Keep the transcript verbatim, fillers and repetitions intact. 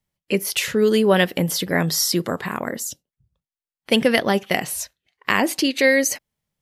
It's truly one of Instagram's superpowers. Think of it like this. As teachers,